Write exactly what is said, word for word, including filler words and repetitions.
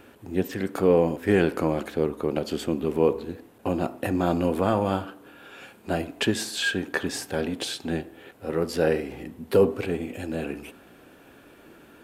nie tylko wielką aktorką, na co są dowody. Ona emanowała najczystszy, krystaliczny rodzaj dobrej energii.